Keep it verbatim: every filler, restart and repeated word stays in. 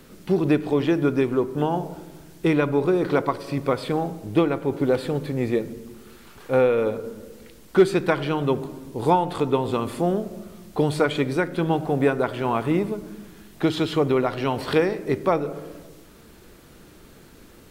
pour des projets de développement élaborés avec la participation de la population tunisienne. Euh, que cet argent donc rentre dans un fonds, qu'on sache exactement combien d'argent arrive, que ce soit de l'argent frais et pas de...